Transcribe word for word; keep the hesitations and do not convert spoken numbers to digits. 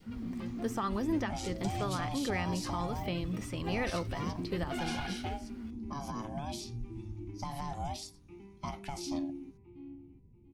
The song was inducted into the Latin Grammy Hall of Fame the same year it opened, two thousand one.